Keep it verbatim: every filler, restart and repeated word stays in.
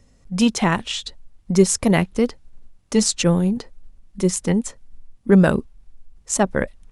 detached, disconnected, disjoined, distant, remote, separate.